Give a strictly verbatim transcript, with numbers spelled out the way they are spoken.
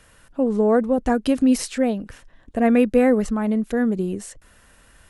O Lord, wilt thou give me strength, that I may bear with mine infirmities?